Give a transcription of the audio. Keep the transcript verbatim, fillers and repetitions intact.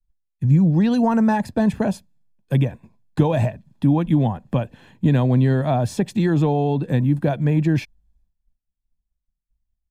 If you really want to max bench press, again, go ahead, do what you want. But, you know, when you're uh, sixty years old and you've got major